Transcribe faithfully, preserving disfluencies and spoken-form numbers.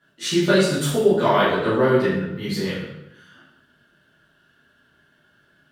She plays the tour guide at the Rodin Museum.